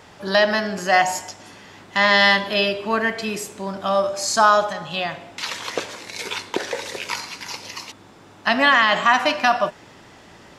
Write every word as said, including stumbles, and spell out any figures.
lemon zest and a quarter teaspoon of salt in here. I'm gonna add half a cup of